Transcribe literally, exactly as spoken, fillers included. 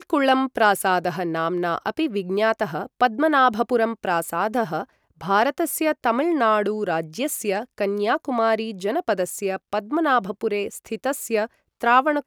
कुळ्ळम् प्रासादः नाम्ना अपि विज्ञातः पद्मनाभपुरम् प्रासादः भारतस्य तमिऴनाडु राज्यस्य कन्याकुमारी जनपदस्य पद्मनाभपुरे स्थितस्य त्रावणकोर